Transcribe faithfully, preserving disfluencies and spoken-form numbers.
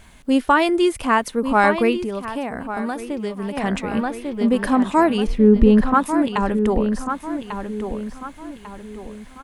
We find these cats require a great deal of care unless they live in the country and become hardy through being constantly out of doors.